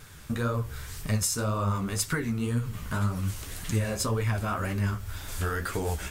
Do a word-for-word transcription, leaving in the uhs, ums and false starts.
ago, and so um, it's pretty new. Um, yeah, that's all we have out right now. Very cool.